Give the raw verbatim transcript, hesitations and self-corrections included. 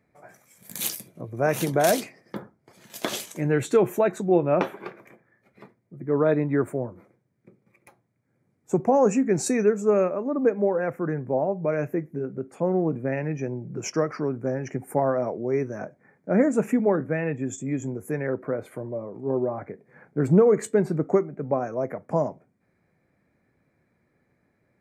of the vacuum bag. And they're still flexible enough to go right into your form. So Paul, as you can see, there's a, a little bit more effort involved, but I think the, the tonal advantage and the structural advantage can far outweigh that. Now here's a few more advantages to using the thin air press from uh, Roar-Rocket. There's no expensive equipment to buy, like a pump.